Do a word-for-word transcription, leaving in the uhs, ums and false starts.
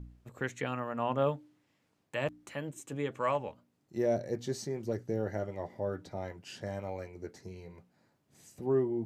of Cristiano Ronaldo, that tends to be a problem. Yeah, it just seems like they're having a hard time channeling the team through